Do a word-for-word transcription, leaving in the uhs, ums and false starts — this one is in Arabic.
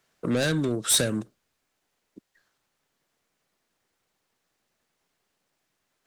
تمام وسام.